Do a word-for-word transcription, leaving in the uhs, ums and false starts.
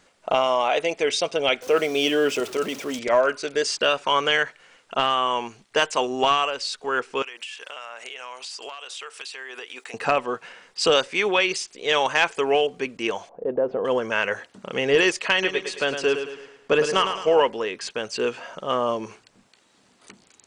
Uh, I think there's something like thirty meters or thirty-three yards of this stuff on there. Um, that's a lot of square footage. Uh, you know, it's a lot of surface area that you can cover. So if you waste, you know, half the roll, big deal. It doesn't really matter. I mean, it is kind of expensive, but it's not horribly expensive. Um,